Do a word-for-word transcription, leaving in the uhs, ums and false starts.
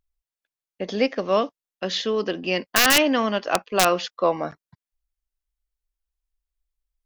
It like wol as soe der gjin ein oan it applaus komme.